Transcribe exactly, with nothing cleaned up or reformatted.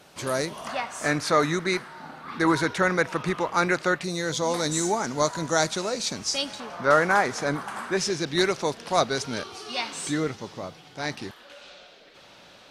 right? Yes. And so you beat, there was a tournament for people under thirteen years old, yes. and you won. Well, congratulations. Thank you. Very nice. And this is a beautiful club, isn't it? Yes. Beautiful club. Thank you.